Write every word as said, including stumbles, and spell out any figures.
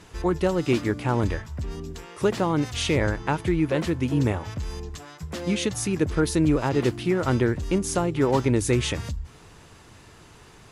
or delegate your calendar. Click on Share after you've entered the email. You should see the person you added appear under Inside your organization.